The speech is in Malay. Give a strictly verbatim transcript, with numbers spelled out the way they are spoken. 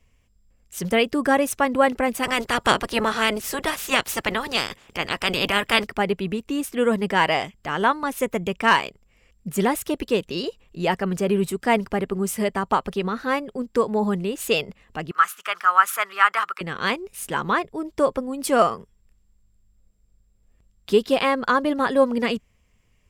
Sementara itu, garis panduan perancangan tapak perkhemahan sudah siap sepenuhnya dan akan diedarkan kepada P B T seluruh negara dalam masa terdekat. Jelas K P K T, ia akan menjadi rujukan kepada pengusaha tapak perkhemahan untuk mohon lesen bagi memastikan kawasan riadah berkenaan selamat untuk pengunjung. K K M ambil maklum mengenai